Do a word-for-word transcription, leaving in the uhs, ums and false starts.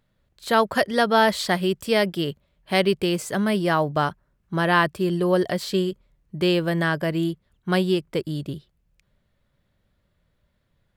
ꯆꯥꯎꯈꯠꯂꯕ ꯁꯥꯍꯤꯇ꯭ꯌꯒꯤ ꯍꯦꯔꯤꯇꯦꯖ ꯑꯃ ꯌꯥꯎꯕ ꯃꯔꯥꯊꯤ ꯂꯣꯜ ꯑꯁꯤ ꯗꯦꯕꯅꯥꯒꯔꯤ ꯃꯌꯦꯛꯇ ꯏꯔꯤ꯫